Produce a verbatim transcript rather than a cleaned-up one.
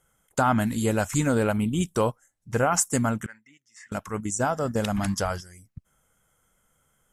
Tamen je la fino de la milito draste malgrandiĝis la provizado de la manĝaĵoj.